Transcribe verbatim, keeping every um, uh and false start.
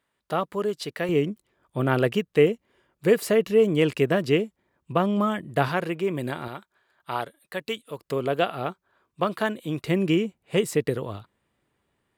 ᱛᱟᱯᱚᱨᱮ ᱪᱮᱠᱟᱭᱟᱹᱧ, ᱚᱱᱟ ᱞᱟᱹᱜᱤᱫ ᱛᱮ ᱳᱭᱮᱵᱥᱟᱭᱤᱴ ᱨᱮ ᱧᱮᱞ ᱠᱮᱫᱟ ᱡᱮ ᱵᱟᱝᱢᱟ ᱰᱟᱦᱟᱨ ᱨᱮᱜᱮ ᱢᱮᱱᱟᱜᱼᱟ ᱟᱨ ᱠᱟᱹᱴᱤᱡ ᱚᱠᱛᱚ ᱞᱟᱜᱟᱜᱼᱟ ᱵᱟᱝᱠᱷᱟᱱ ᱤᱧ ᱴᱷᱮᱱ ᱜᱮ ᱦᱮᱡ ᱥᱮᱴᱮᱨᱚᱜᱼᱟ ᱾